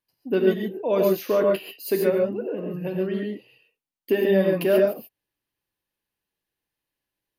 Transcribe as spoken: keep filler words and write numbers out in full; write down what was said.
David Oistrakh the Second and Henry Terenka